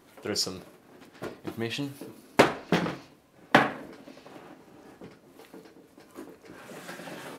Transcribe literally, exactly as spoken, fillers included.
There is some information.